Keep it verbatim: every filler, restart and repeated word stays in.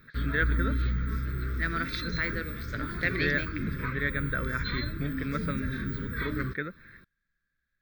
اسكندريه قبل كده؟ لا ما رحتش بس عايزه اروح الصراحه. بتعمل ايه هناك؟ اسكندريه جامده قوي، هحكي لك. ممكن مثلا نظبط بروجرام كده